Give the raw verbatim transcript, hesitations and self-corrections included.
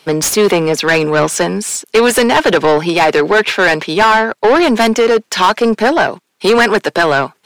and soothing as Rainn Wilson's, it was inevitable he either worked for N P R or invented a talking pillow. He went with the pillow.